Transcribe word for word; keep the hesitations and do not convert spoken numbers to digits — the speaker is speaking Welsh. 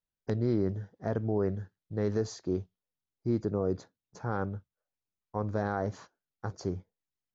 yn un er mwyn neu ddysgu, hyd yn oed tan, ond fe aeth ati.